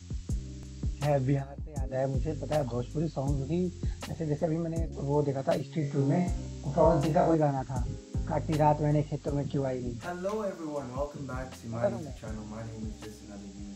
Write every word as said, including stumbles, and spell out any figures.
है बिहार से याद आया मुझे, पता है भोजपुरी सॉन्ग भी ऐसे, जैसे अभी मैंने वो देखा था स्ट्रीट टू में फौज जी का कोई गाना था, काटी रात मैंने खेतों में क्यों आई नहीं। Hello everyone, welcome back to my channel, my name is just